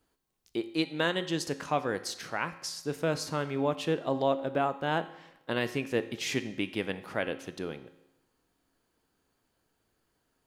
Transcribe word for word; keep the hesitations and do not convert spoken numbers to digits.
it, it manages to cover its tracks the first time you watch it a lot about that, and I think that it shouldn't be given credit for doing that.